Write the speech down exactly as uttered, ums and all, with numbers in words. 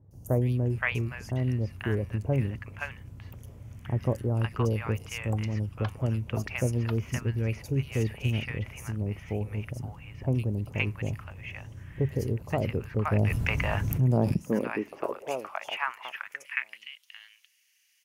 frame motors, frame motors and the rear components. I got the idea of this from one of the Pen twenty-seven recent videos. He showed him at this he made for his um, penguin enclosure. But it was quite a bit bigger, and I thought it would be quite a challenge.